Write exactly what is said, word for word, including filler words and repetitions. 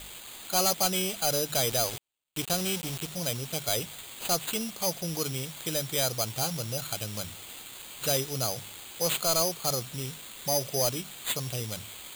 कालापानी आरो गाइडआव बिथांनि दिन्थिफुंनायनि थाखाय साबसिन फावखुंगुरनि फिल्मफेयार बान्था मोननो हादोंमोन, जाय उनाव अस्कारआव भारतनि मावख'आरि थिसनथायमोन।